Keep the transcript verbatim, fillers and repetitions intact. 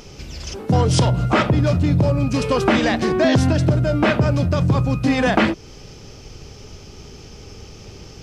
Apri gli occhi con un giusto stile, destra esterna e merda non ti fa fottire.